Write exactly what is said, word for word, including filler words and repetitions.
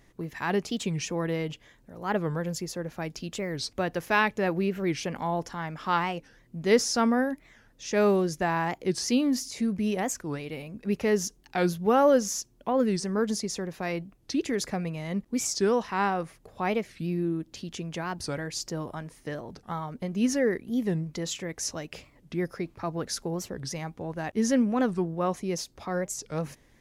We've had a teaching shortage. There are a lot of emergency certified teachers. But the fact that we've reached an all-time high this summer shows that it seems to be escalating, because as well as all of these emergency certified teachers coming in, we still have quite a few teaching jobs that are still unfilled. Um, and these are even districts like Deer Creek Public Schools, for example, that is in one of the wealthiest parts of